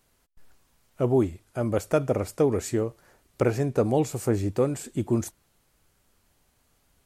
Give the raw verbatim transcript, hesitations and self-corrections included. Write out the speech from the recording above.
Avui, en estat de restauració, presenta molts afegitons i construccions.